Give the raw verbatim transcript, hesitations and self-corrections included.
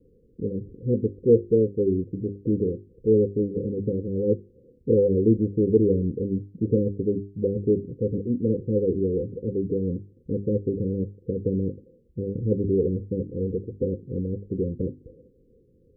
you know, have the script there for you to just do the spoiler-free Undertale highlights. It'll uh, lead you to a video, and, and you can actually watch it. It's like an eight-minute highlight reel of every game, and it's actually kind of nice to check them out. Uh, I had to do it last night. I didn't get to start and watch the game, but